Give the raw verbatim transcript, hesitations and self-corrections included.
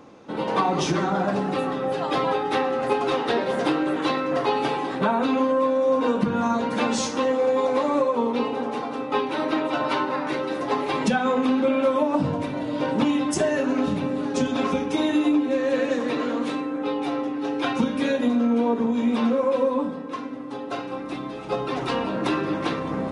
I'll try and roll up like a stone. Down below we tend to the forgetting, yeah, forgetting what we know.